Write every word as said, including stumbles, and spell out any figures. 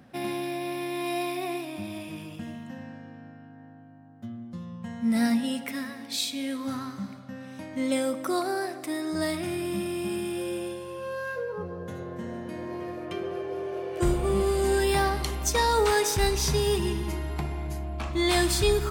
那一刻是我流过的泪，不要叫我相信流星